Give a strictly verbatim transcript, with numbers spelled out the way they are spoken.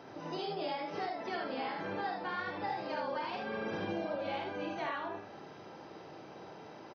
今年趁旧年，奋发更有为，虎年吉祥。